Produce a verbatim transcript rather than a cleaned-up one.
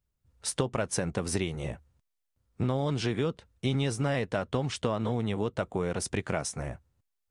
сто процентов зрения. Но он живет и не знает о том, что оно у него такое распрекрасное.